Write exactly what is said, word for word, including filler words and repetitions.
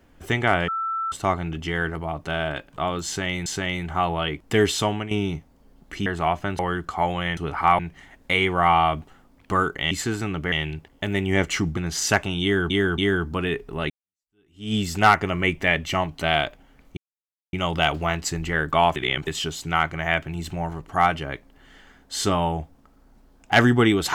I think I was talking to Jared about that. I was saying saying how like there's so many players offense or Cohen with Howard, A-Rob, Burton, pieces in the Bears, and then you have Troop in his second year year year, but it like he's not gonna make that jump that you know that Wentz and Jared Goff did. It's just not gonna happen. He's more of a project. So everybody was